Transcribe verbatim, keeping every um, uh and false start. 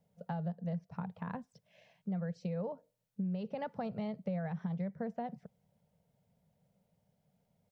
of this podcast. Number two, make an appointment. They are one hundred percent free.